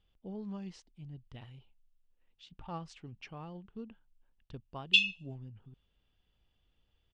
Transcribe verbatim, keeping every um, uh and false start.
Almost in a day, she passed from childhood to budding womanhood.